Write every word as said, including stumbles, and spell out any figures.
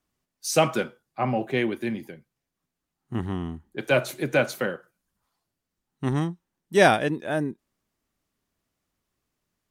something, I'm okay with anything. Mm-hmm. If that's if that's fair. Mm-hmm. Yeah, and and